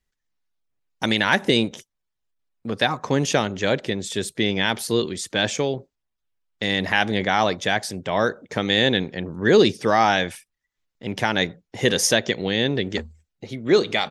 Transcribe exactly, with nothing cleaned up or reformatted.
I mean, I think without Quinshon Judkins just being absolutely special and having a guy like Jackson Dart come in and, and really thrive and kind of hit a second wind and get, he really got